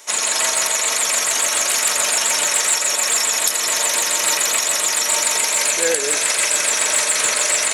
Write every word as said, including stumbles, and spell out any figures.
There it is.